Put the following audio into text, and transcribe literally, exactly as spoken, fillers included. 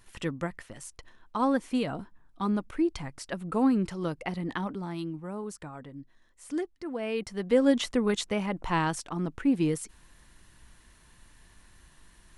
after breakfast, Alethea, on the pretext of going to look at an outlying rose garden, slipped away to the village through which they had passed on the previous